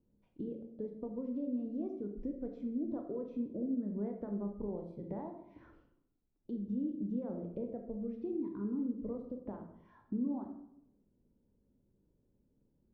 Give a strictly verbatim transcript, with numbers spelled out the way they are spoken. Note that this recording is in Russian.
И, то есть, побуждение есть, вот ты почему-то очень умный в этом вопросе, да, иди делай. Это побуждение, оно не просто так. Но